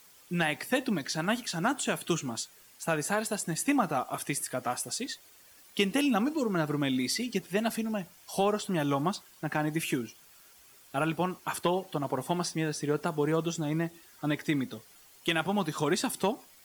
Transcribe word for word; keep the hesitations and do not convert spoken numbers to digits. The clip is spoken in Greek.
να εκθέτουμε ξανά και ξανά τους εαυτούς μας στα δυσάρεστα συναισθήματα αυτής της κατάστασης και εν τέλει να μην μπορούμε να βρούμε λύση γιατί δεν αφήνουμε χώρο στο μυαλό μας να κάνει diffuse. Άρα λοιπόν αυτό το να απορροφόμαστε μια δραστηριότητα μπορεί όντως να είναι ανεκτήμητο. Και να πούμε ότι χωρίς αυτό